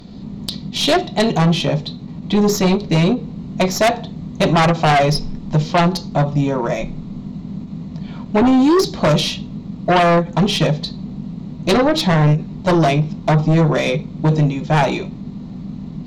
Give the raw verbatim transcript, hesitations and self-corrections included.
Shift and unshift do the same thing, except it modifies the front of the array. When you use push or unshift, it'll return the length of the array with a new value.